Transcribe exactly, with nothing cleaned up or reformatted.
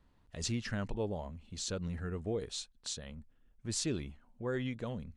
As he trampled along, he suddenly heard a voice saying, "Vasily, where are you going?"